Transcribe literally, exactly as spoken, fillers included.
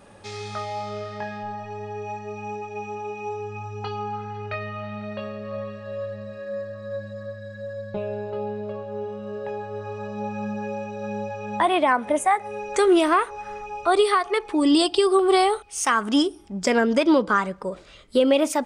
अरे रामप्रसाद, तुम यहाँ और ये हाथ में फूल लिए क्यों घूम रहे हो? सावरी, जन्मदिन मुबारक हो। ये मेरे सब